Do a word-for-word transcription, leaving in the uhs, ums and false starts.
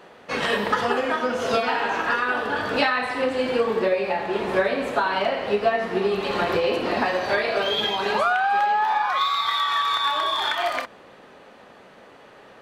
um, yeah, I seriously feel very happy, very inspired. You guys really made my day. I had a very early morning start to it.